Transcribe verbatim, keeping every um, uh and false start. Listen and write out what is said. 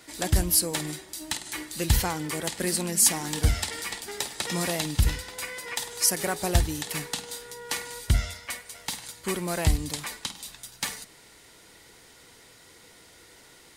La canzone del fango rappreso nel sangue, morente, s'aggrappa alla vita, pur morendo.